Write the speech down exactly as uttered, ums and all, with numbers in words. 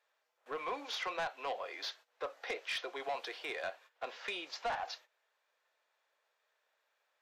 removes from that noise the pitch that we want to hear and feeds that